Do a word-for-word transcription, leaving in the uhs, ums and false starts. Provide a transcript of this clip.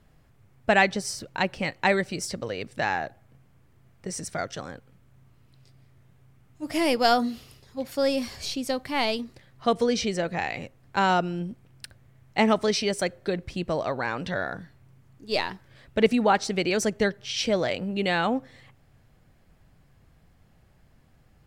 But I just, I can't, I refuse to believe that this is fraudulent. Okay, well, hopefully she's okay. Hopefully she's okay. Um, and hopefully she has, like, good people around her. Yeah. But if you watch the videos, like, they're chilling, you know?